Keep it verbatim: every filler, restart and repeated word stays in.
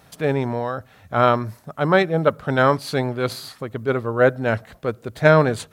anymore. Um, I might end up pronouncing this like a bit of a redneck, but the town is